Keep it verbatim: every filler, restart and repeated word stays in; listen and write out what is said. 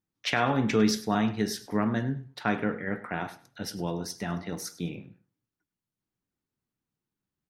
Chow enjoys flying his Grumman Tiger aircraft as well as downhill skiing.